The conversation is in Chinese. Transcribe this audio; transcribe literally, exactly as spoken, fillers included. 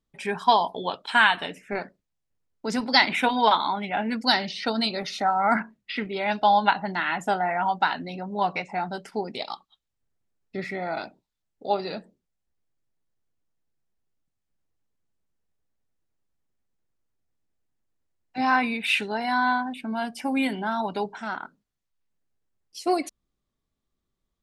之后，我怕的就是我就不敢收网，你知道，就不敢收那个绳儿，是别人帮我把它拿下来，然后把那个沫给它让它吐掉。就是我觉得，哎呀，与蛇呀，什么蚯蚓呐、我都怕。蚯